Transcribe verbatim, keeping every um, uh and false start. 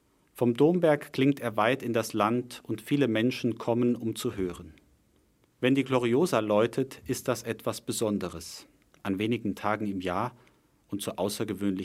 Vom Domberg klingt er weit in das Land und viele Menschen kommen, um zu hören. Wenn die Gloriosa läutet, ist das etwas Besonderes, an wenigen Tagen im Jahr und zu außergewöhnlichen